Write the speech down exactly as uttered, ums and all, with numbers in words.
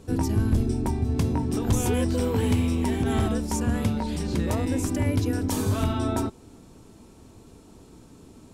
Time. I slip away and out of sight. You're on the stage, you're too far.